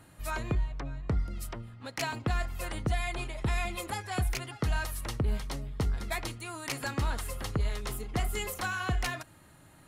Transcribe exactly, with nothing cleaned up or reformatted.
fun. But thank God for the journey, the earnings are just for the plus. Yeah, and gratitude is a must. Yeah, me see blessings fall by my